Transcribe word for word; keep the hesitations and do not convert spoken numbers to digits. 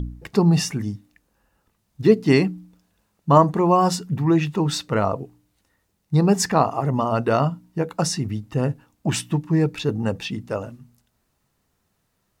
Jak to myslí? Děti, mám pro vás důležitou zprávu. Německá armáda, jak asi víte, ustupuje před nepřítelem.